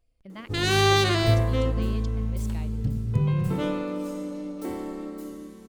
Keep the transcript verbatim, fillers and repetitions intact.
In that case, it might be delayed and misguided.